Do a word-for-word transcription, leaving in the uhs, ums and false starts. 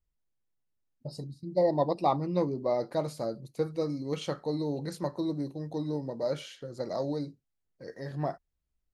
بس البسين ده لما بطلع منه بيبقى كارثة، بتفضل وشك كله وجسمك كله بيكون كله ما بقاش زي الأول، اغماء.